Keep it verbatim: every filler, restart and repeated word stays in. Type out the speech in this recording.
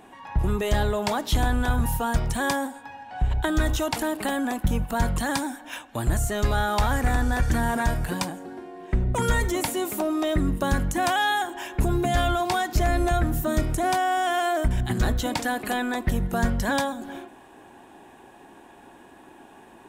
Kumbe alomwacha na mfata, anachotaka na kipata. Wanasema wara na taraka, unajisifu mempata. Kumbe alomwacha na mfata, anachotaka na kipata.